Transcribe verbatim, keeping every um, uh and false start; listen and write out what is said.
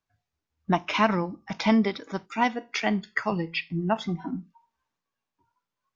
McCarroll attended the private Trent College in Nottingham.